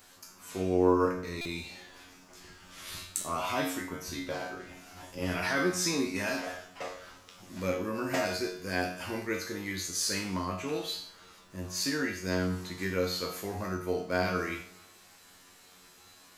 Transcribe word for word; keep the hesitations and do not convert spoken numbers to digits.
for a, a high frequency battery. And I haven't seen it yet, but rumor has it that HomeGrid's going to use the same modules and series them to get us a four hundred volt battery